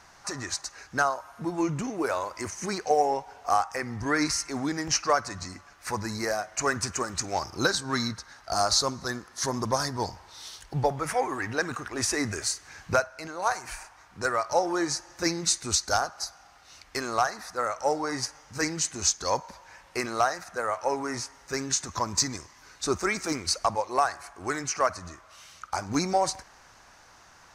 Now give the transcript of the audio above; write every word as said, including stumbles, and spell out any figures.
strategist. Now, we will do well if we all uh, embrace a winning strategy for the year twenty twenty-one. Let's read uh, something from the Bible. But before we read, let me quickly say this, that in life, there are always things to start. In life, there are always things to stop. In life, there are always things to continue. So three things about life, winning strategy. And we must